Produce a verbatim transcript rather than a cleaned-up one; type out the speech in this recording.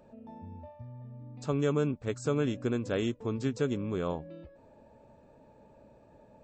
청렴은 백성을 이끄는 자의 본질적 임무요